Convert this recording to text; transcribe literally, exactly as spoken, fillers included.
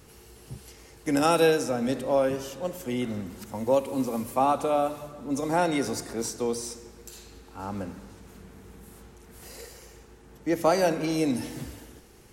Gnade sei mit euch und Frieden von Gott, unserem Vater, unserem Herrn Jesus Christus. Amen. Wir feiern ihn,